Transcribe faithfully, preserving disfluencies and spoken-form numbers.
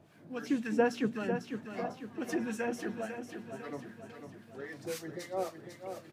What's your disaster plan? What's your disaster plan? What's your disaster plan? Bring everything up.